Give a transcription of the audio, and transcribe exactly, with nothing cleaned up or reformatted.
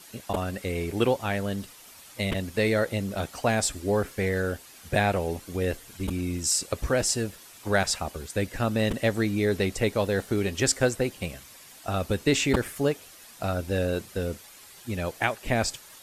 on a little island, and they are in a class warfare battle with these oppressive grasshoppers. They come in every year, they take all their food, and just because they can. Uh, but this year, Flick, uh, the the you know outcast